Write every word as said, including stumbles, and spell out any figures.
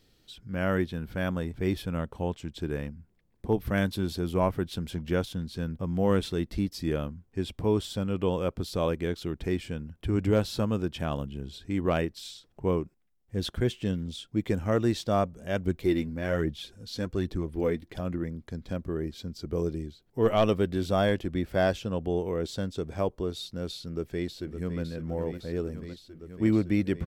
marriage and family face in our culture today. Pope Francis has offered some suggestions in Amoris Laetitia, his post-synodal apostolic exhortation, to address some of the challenges. He writes, quote, "As Christians, we can hardly stop advocating marriage simply to avoid countering contemporary sensibilities, or out of a desire to be fashionable or a sense of helplessness in the face of human and moral failings. We would be deprived